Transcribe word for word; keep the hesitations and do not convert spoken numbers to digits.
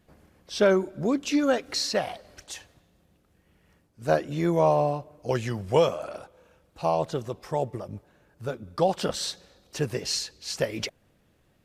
So would you accept that you are, or you were, part of the problem that got us to this stage?